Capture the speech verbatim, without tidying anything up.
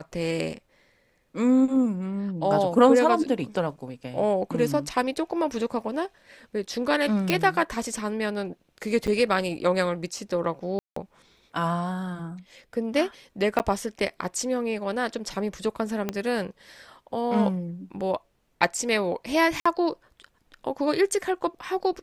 같아. 음, 음, 맞아. 어, 그런 그래가지고, 사람들이 있더라고, 이게. 어, 그래서 음, 잠이 조금만 부족하거나 왜 중간에 음. 깨다가 다시 자면은 그게 되게 많이 영향을 미치더라고. 아, 근데 내가 봤을 때 아침형이거나 좀 잠이 부족한 사람들은 어, 음, 뭐 아침에 뭐 해야 하고 어, 그거 일찍 할 거 하고